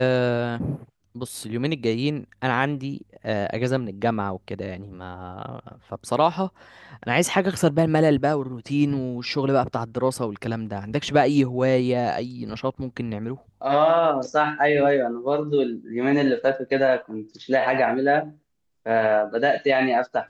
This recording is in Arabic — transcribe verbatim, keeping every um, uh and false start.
أه بص، اليومين الجايين انا عندي أه اجازه من الجامعه وكده، يعني ما فبصراحه انا عايز حاجه اكسر بيها الملل بقى والروتين والشغل بقى بتاع الدراسه والكلام ده. عندكش بقى اي هوايه، اي نشاط ممكن نعمله؟ اه صح، ايوه ايوه، انا برضو اليومين اللي فاتوا كده كنت مش لاقي حاجه اعملها. فبدات يعني افتح